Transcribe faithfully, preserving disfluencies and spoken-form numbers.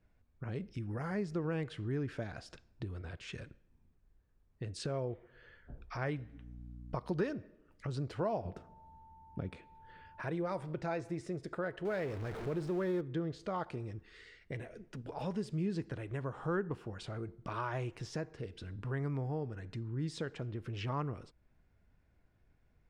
right? You rise the ranks really fast doing that shit. And so I buckled in. I was enthralled. Like, how do you alphabetize these things the correct way? And like, what is the way of doing stalking? And and all this music that I'd never heard before. So I would buy cassette tapes and I'd bring them home and I'd do research on different genres.